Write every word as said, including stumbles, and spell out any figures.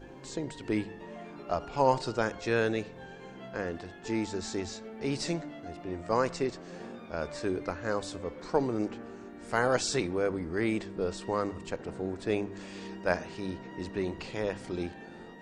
It seems to be a part of that journey, and Jesus is eating. He's been invited uh, to the house of a prominent Pharisee, where we read, verse one of chapter fourteen, that he is being carefully